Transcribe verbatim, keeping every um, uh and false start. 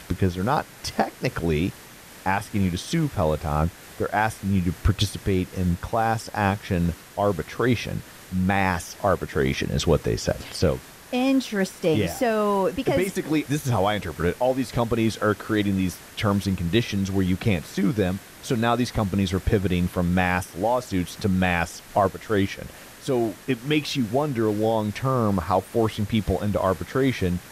because they're not technically asking you to sue Peloton. They're asking you to participate in class action arbitration. Mass arbitration is what they said. So interesting. Yeah. So because basically, this is how I interpret it. All these companies are creating these terms and conditions where you can't sue them. So now these companies are pivoting from mass lawsuits to mass arbitration. So it makes you wonder long term how forcing people into arbitration